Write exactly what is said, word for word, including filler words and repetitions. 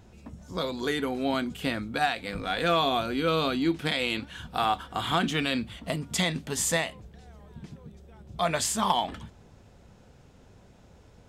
So later one came back and like, oh, yo, you paying uh, one hundred ten percent on a song.